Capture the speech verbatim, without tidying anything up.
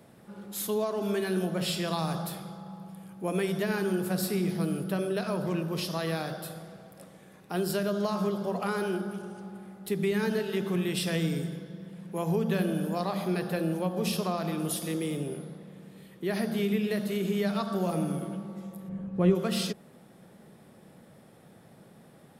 صور من المبشرات وميدان فسيح تملأه البشريات. أنزل الله القرآن تبيانا لكل شيء وهدى ورحمة وبشرى للمسلمين، يهدي للتي هي أقوم ويبشر